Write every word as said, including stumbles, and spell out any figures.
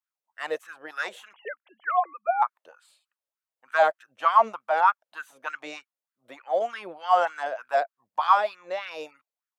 and it's his relationship to John the Baptist. In fact, John the Baptist is going to be the only one that, that by name